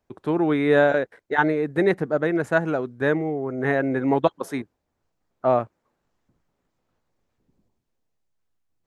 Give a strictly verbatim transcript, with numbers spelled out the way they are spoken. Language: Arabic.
دكتور، ويعني الدنيا تبقى باينة سهلة قدامه، وان هي ان الموضوع بسيط. اه.